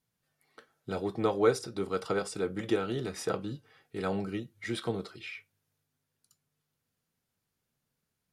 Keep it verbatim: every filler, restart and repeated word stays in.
La route nord-ouest devrait traverser la Bulgarie, la Serbie et la Hongrie jusqu'en Autriche.